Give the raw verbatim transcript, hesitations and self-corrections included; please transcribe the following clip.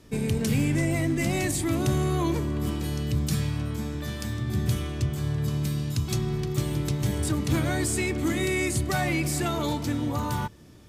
Leaving this room till Percy Priest breaks open wide.